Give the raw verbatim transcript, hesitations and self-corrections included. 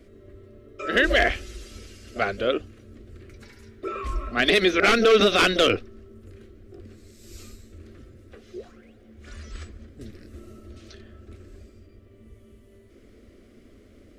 Vandal. My name is Randall the Vandal.